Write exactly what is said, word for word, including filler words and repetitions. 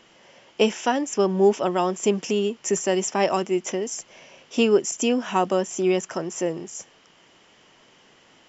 if funds were moved around simply to satisfy auditors he would still harbour serious concerns